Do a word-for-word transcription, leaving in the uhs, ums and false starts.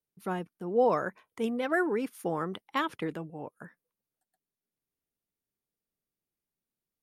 survived the war, they never reformed after the war.